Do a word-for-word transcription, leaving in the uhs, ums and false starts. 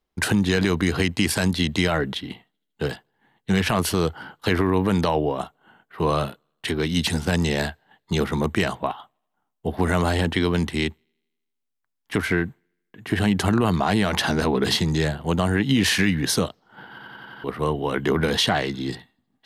春节六必黑第三季第二集。对，因为上次黑叔叔问到我说这个疫情三年你有什么变化，我忽然发现这个问题就是就像一团乱麻一样缠在我的心间，我当时一时语塞。我说我留着下一集